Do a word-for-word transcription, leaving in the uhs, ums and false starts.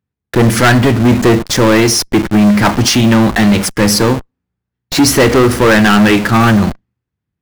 Confronted with the choice between cappuccino and espresso, she settled for an Americano.